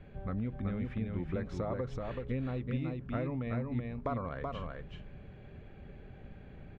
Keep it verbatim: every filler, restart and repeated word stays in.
na minha opinião, na minha enfim, opinião, do Black Sabbath, N I B, Iron Man e Paranoid.